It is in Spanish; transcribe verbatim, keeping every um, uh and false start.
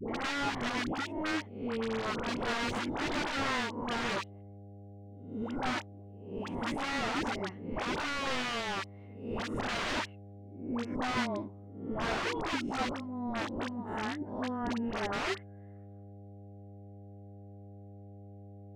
como fan o admirador.